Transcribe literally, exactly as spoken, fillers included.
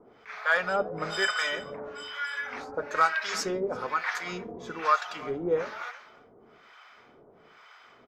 कायनात मंदिर में संक्रांति से हवन की शुरुआत की गई है।